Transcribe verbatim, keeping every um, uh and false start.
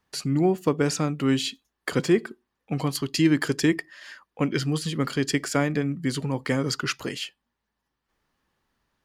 nur verbessern durch Kritik und konstruktive Kritik. Und es muss nicht immer Kritik sein, denn wir suchen auch gerne das Gespräch.